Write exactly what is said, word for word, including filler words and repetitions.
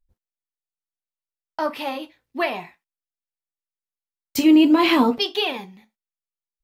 Okay, where? Do you need my help? Begin!